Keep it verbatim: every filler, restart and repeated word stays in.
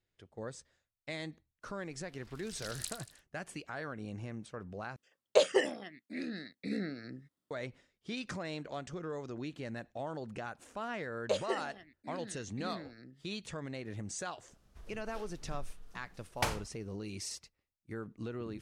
of course, and current executive producer. That's the irony in him sort of blast. Anyway, he claimed on Twitter over the weekend that Arnold got fired, but Arnold says no, he terminated himself. You know, that was a tough act to follow, to say the least. You're literally